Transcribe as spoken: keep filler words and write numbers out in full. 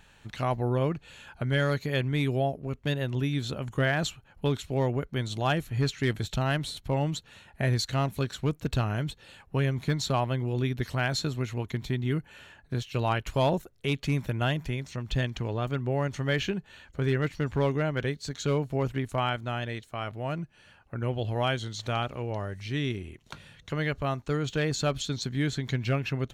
Cobble Road, America and Me, Walt Whitman and Leaves of Grass. We'll explore Whitman's life, history of his times, his poems, and his conflicts with the times. William Kinsolving will lead the classes, which will continue this July twelfth, eighteenth, and nineteenth from ten to eleven. More information for the enrichment program at eight six zero, four three five, nine eight five one or noble horizons dot org. Coming up on Thursday, substance abuse in conjunction with